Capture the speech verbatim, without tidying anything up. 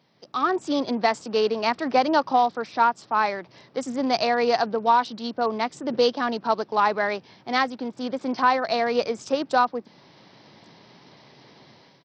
On scene investigating after getting a call for shots fired. This is in the area of the Wash Depot next to the Bay County Public Library. And as you can see, this entire area is taped off with